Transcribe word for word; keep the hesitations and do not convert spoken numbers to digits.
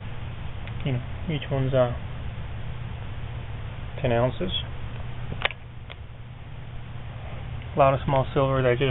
You know, each one's uh, ten ounces. A lot of small silver that just